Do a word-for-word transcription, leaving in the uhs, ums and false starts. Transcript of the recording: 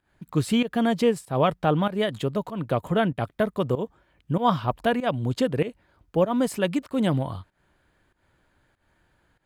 ᱠᱩᱥᱤ ᱟᱠᱟᱱᱟ ᱡᱮ ᱥᱟᱣᱟᱨ ᱛᱟᱞᱢᱟ ᱨᱮᱭᱟᱜ ᱡᱚᱛᱚᱠᱷᱚᱱ ᱜᱟᱹᱠᱷᱩᱲᱟᱱ ᱰᱟᱠᱛᱟᱨ ᱠᱚᱫᱚ ᱱᱚᱶᱟ ᱦᱟᱯᱛᱟ ᱨᱮᱭᱟᱜ ᱢᱩᱪᱟᱹᱫ ᱨᱮ ᱯᱚᱨᱟᱢᱮᱥ ᱞᱟᱹᱜᱤᱫ ᱠᱚ ᱧᱟᱢᱚᱜᱼᱟ ᱾